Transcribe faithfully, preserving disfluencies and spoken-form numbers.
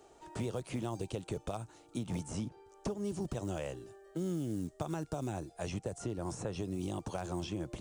Puis reculant de quelques pas, il lui dit « Tournez-vous, Père Noël. »« Hum, pas mal, pas mal, ajouta-t-il en s'agenouillant pour arranger un pli